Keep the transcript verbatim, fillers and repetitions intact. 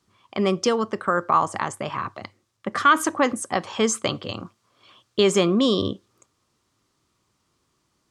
and then deal with the curveballs as they happen. The consequence of his thinking is in me